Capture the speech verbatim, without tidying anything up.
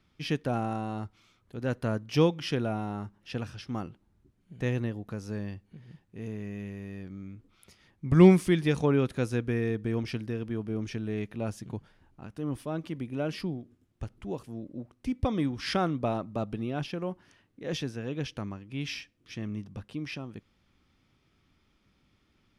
יש את ה... אתה יודע, את הג'וג של, ה, של החשמל. Mm-hmm. טרנר הוא כזה. Mm-hmm. אה, בלומפילד יכול להיות כזה ב, ביום של דרבי או ביום של uh, קלאסיקו. Mm-hmm. ארטמיו פרנקי, בגלל שהוא פתוח והוא טיפה מיושן בבנייה שלו, יש איזה רגע שאתה מרגיש שהם נדבקים שם ו...